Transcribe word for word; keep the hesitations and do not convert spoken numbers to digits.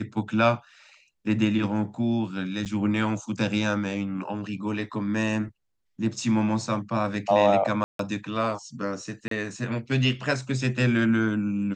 époque-là, les délires en cours, les journées, on foutait rien, mais une- on rigolait quand même. Les petits moments sympas avec les, les Ah camarades de classe, ben, c'était, c'est- on peut dire presque que c'était le, le, le